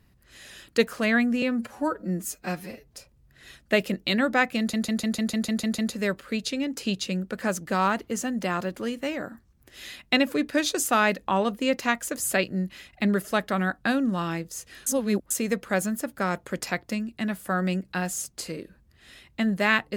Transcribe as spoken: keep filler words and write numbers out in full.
declaring the importance of it. They can enter back into, into, into, into, into their preaching and teaching because God is undoubtedly there. And if we push aside all of the attacks of Satan and reflect on our own lives, we see the presence of God protecting and affirming us too. And that is